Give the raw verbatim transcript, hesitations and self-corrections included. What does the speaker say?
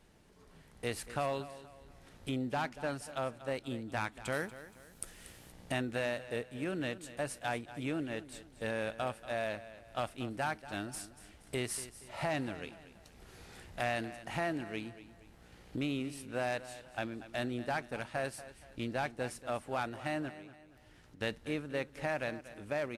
is called inductance of the inductor, and the uh, unit, S I unit uh, of, uh, of inductance is Henry. And Henry means that I mean, an inductor has inductance of one Henry, that if the current varies